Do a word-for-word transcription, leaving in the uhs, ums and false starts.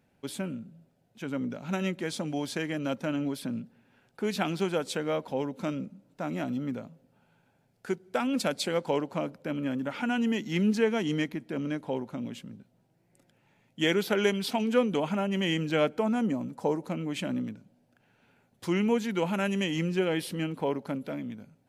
것은 죄송합니다. 하나님께서 모세에게 나타나는 곳은 그 장소 자체가 거룩한 땅이 아닙니다. 그 땅 자체가 거룩하기 때문이 아니라 하나님의 임재가 임했기 때문에 거룩한 것입니다. 예루살렘 성전도 하나님의 임재가 떠나면 거룩한 곳이 아닙니다. 불모지도 하나님의 임재가 있으면 거룩한 땅입니다.